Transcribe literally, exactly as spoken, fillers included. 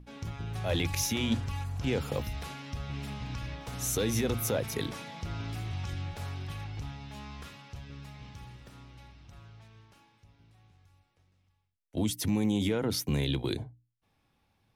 Алексей Пехов. Созерцатель. Пусть мы не яростные львы,